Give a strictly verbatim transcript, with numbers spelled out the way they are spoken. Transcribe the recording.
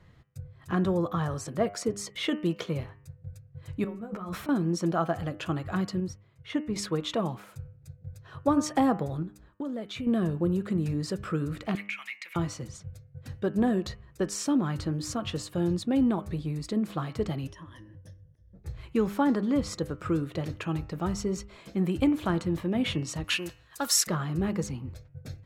And all aisles and exits should be clear. Your mobile phones and other electronic items should be switched off. Once airborne, we'll let you know when you can use approved electronic devices. But note that some items such as phones may not be used in flight at any time. You'll find a list of approved electronic devices in the in-flight information section of Sky magazine.